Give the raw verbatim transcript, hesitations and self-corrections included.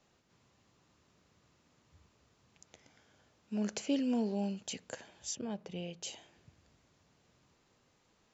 мультфильмы лунтик смотреть